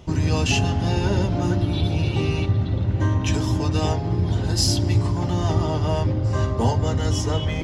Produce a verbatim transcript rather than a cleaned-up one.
عاشق منی که خودم حس میکنم با من از زمین